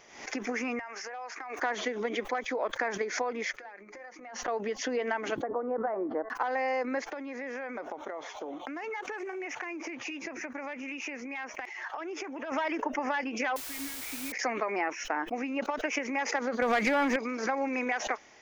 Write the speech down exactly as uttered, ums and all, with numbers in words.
Później nam wzrosną, każdy będzie płacił od każdej folii szklarni. Teraz miasto obiecuje nam, że tego nie będzie, ale my w to nie wierzymy po prostu. No i na pewno mieszkańcy ci, co przeprowadzili się z miasta, oni się budowali, kupowali działki, nie chcą do miasta. Mówi, nie po to się z miasta wyprowadziłem, żebym znowu mnie miasto